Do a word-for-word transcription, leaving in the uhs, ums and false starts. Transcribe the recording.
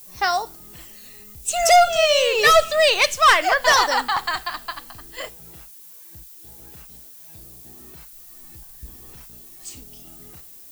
Help. Two! No, three! It's fine, we're building!